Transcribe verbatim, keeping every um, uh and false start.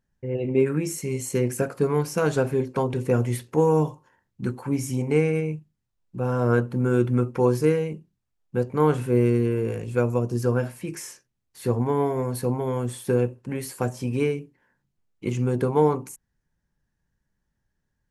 Et- mais oui, c'est, c'est exactement ça. J'avais le temps de faire du sport, de cuisiner, ben, de me, de me poser. Maintenant, je vais, je vais avoir des horaires fixes. Sûrement, sûrement, je serai plus fatigué et je me demande